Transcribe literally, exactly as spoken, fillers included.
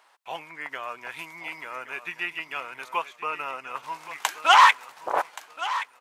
Hungry gun, a hinging gun, a digging gun, a squash banana, hungry.